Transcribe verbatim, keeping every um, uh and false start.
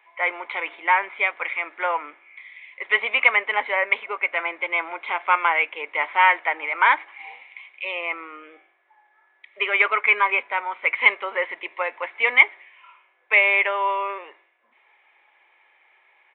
hay mucha vigilancia, por ejemplo, específicamente en la Ciudad de México, que también tiene mucha fama de que te asaltan y demás. Eh, digo, yo creo que nadie estamos exentos de ese tipo de cuestiones, pero